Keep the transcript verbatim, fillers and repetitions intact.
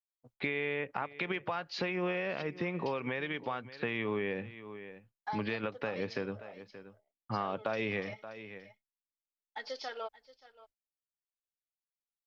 कि आपके भी पांच सही हुए आई थिंक, और मेरे भी पांच सही हुए हैं। मुझे अच्छा तो लगता है टाई है। ऐसे तो। हाँ, चलो टाई ठीक है। है। अच्छा चलो।